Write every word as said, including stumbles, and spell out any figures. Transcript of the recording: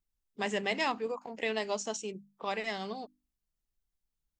Mas é melhor, viu? Eu comprei um negócio assim, coreano.